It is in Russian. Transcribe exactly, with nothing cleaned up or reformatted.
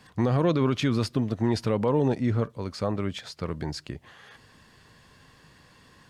Нагороди вручив заступник міністра оборони Ігор Олександрович Старобінський.